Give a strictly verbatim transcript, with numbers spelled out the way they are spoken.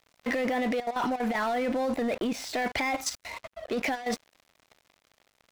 are going to be a lot more valuable than the Easter pets because